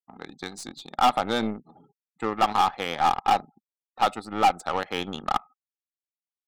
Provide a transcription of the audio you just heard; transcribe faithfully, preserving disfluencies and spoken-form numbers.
的一件事情啊，反正就让他黑啊啊，他就是烂才会黑你嘛。